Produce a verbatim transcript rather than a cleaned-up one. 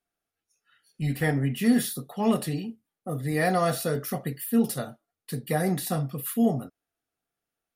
You can reduce the quality of the anisotropic filter to gain some performance.